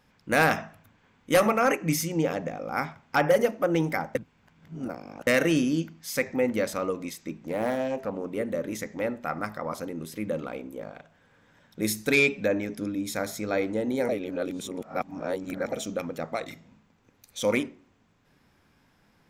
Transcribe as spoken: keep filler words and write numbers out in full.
Nah, yang menarik di sini adalah adanya peningkatan nah, dari segmen jasa logistiknya, kemudian dari segmen tanah, kawasan industri, dan lainnya. Listrik dan utilisasi lainnya ini yang lain sudah mencapai sorry